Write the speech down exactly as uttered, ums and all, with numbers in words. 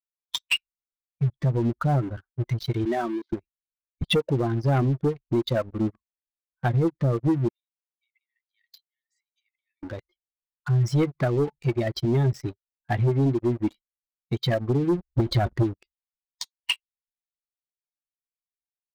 Ebitabo mukaaga biteekyeriine aha mutwe, ekyokubanza aha mutwe n'ekya bururu, hariho ebitabo bibiri ahagati, ahansi y'ebitabo ebya kinyaasi hariho ebindi bibiri, ekya bururu n'ekya pink.